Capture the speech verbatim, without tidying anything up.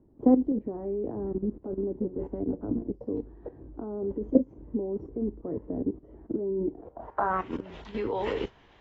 tend to dry um, pag nag-visit tayo ng kamay. So, um, this is most important when um, you always